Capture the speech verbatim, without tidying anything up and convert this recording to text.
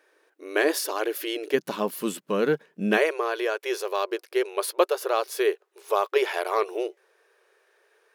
میں صارفین کے تحفظ پر نئے مالیاتی ضوابط کے مثبت اثرات سے واقعی حیران ہوں۔